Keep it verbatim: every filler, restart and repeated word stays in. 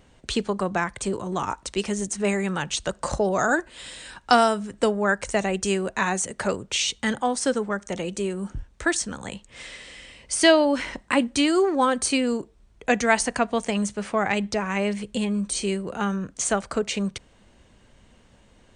people go back to a lot because it's very much the core of the work that I do as a coach and also the work that I do personally. So I do want to address a couple things before I dive into um, self-coaching.